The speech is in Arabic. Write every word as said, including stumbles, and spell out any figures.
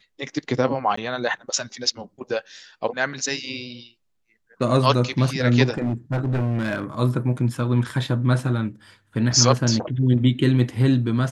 نكتب كتابة معينة اللي احنا مثلا في ناس موجودة، او نعمل زي ده نار قصدك كبيرة مثلا كده. ممكن نستخدم قصدك ممكن نستخدم الخشب مثلا في ان احنا مثلا بالظبط. نكون بيه كلمة هيلب